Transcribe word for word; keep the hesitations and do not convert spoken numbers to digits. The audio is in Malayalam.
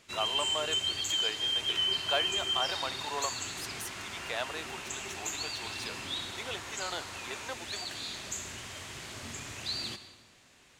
കള്ളന്മാരെ പിടിച്ചു കഴിഞ്ഞിരുന്നെങ്കിൽ കഴിഞ്ഞ അരമണിക്കൂറോളം സി സി ടി വി ക്യാമറയെ കുറിച്ചുള്ള ചോദ്യങ്ങൾ ചോദിച്ച് നിങ്ങൾ എന്തിനാണ് എന്നെ ബുദ്ധിമുട്ടി?